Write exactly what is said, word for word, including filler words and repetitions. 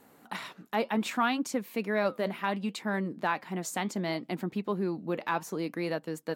I, I'm trying to figure out then how do you turn that kind of sentiment, and from people who would absolutely agree that there's, that